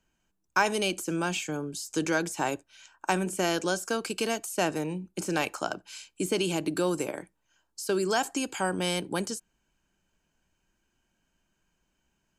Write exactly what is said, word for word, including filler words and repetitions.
Ivan ate some mushrooms, the drug type. Ivan said, let's go kick it at seven. It's a nightclub. He said he had to go there. So we left the apartment, went to